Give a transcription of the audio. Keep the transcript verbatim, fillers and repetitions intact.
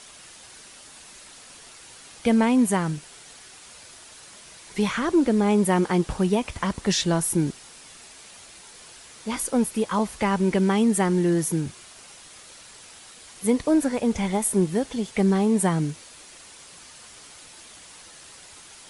Gemeinsam. Wir haben gemeinsam ein Projekt abgeschlossen. Lass uns die Aufgaben gemeinsam lösen. Sind unsere Interessen wirklich gemeinsam?